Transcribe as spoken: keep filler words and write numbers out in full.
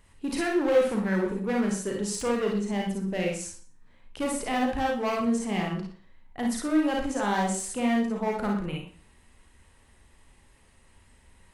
He turned away from her with a grimace that distorted his handsome face, kissed Anna Pavlovna's hand, and screwing up his eyes, scanned the whole company.